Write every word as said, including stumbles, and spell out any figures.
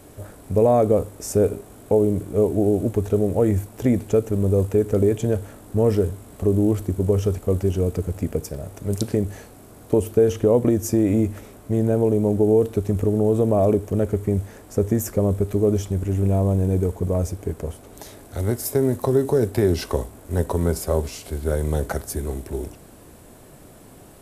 blaga se ovim upotrebom ovih tri do četiri modaliteta liječenja može produžiti i poboljšati kvalitet života kod tih pacijenata. Međutim, to su teški oblici i mi ne volimo govoriti o tim prognozama, ali po nekakvim statistikama petogodišnje preživljavanje ne ide oko dvadeset pet posto. A recite mi koliko je teško nekome saopštiti da ima karcinom pluća?